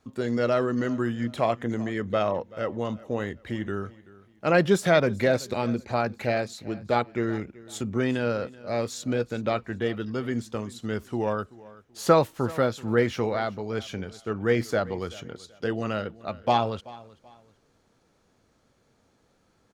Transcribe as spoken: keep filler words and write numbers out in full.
Thing that I remember you talking to me about at one point, Peter. And I just had a guest on the podcast with Doctor Sabrina uh, Smith and Doctor David Livingstone Smith, who are self-professed racial abolitionists. They're race abolitionists. They want to abolish